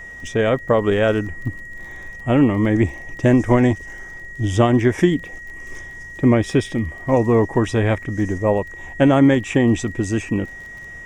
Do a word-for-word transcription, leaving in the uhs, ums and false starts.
Say I've probably added, I don't know, maybe ten, twenty Zanja feet to my system, although of course they have to be developed. And I may change the position.